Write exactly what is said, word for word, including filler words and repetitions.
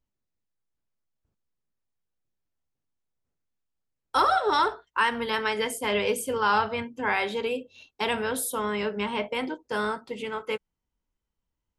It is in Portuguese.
Aham. Ai, mulher, mas é sério, esse Love and Tragedy era o meu sonho. Eu me arrependo tanto de não ter.